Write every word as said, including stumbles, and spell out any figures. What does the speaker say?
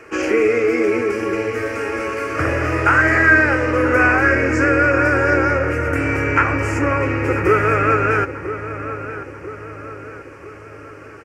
I am a riser out from the blood.